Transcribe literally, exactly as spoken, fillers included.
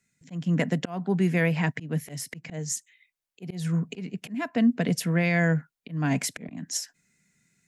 thinking that the dog will be very happy with this because it is, it, it can happen, but it's rare in my experience.